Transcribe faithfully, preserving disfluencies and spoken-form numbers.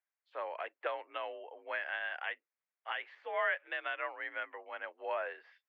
So I don't know when uh, I I saw it, and then I don't remember when it was.